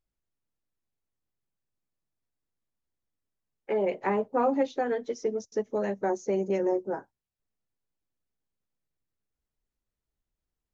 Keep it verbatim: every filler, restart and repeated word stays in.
É, aí qual restaurante, se você for levar, você iria levar?